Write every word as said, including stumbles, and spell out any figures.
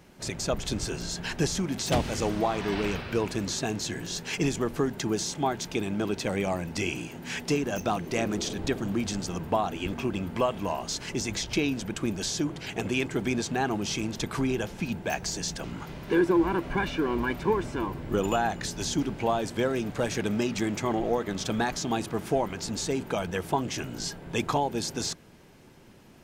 substances. The suit itself has a wide array of built-in sensors. It is referred to as smart skin in military R and D. Data about damage to different regions of the body, including blood loss, is exchanged between the suit and the intravenous nanomachines to create a feedback system. There's a lot of pressure on my torso. Relax. The suit applies varying pressure to major internal organs to maximize performance and safeguard their functions. They call this the